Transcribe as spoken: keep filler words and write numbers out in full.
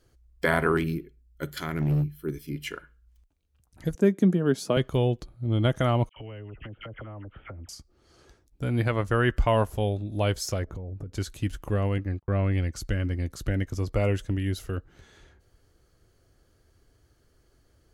battery economy for the future. If they can be recycled in an economical way, which makes economic sense, then you have a very powerful life cycle that just keeps growing and growing and expanding and expanding, because those batteries can be used for